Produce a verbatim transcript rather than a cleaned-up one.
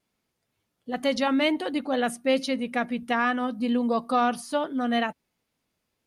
L'atteggiamento di quella specie di capitano di lungo corso non era